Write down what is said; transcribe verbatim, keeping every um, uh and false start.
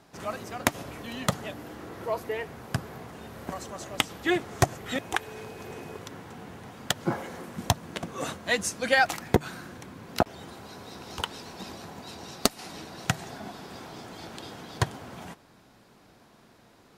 He's got it, he's got it. You, you. Yep. Cross, Dan. Cross, cross, cross. Jim! Jim! Heads, look out!